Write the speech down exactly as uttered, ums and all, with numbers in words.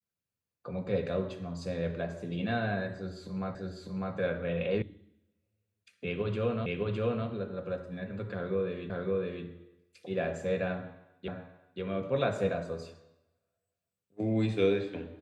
Como que de caucho, no sé, de plastilina, eso es un, ma- eso es un material re débil. Digo yo, ¿no? Digo yo, ¿no? La, la plastilina siento que es algo débil, algo débil. Y la cera, ya, yo me voy por la cera, socio. Uy, socio.